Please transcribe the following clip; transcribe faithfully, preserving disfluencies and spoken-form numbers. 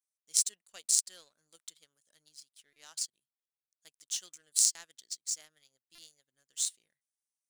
They stood quite still and looked at him with uneasy curiosity, like the children of savages examining a being of another sphere.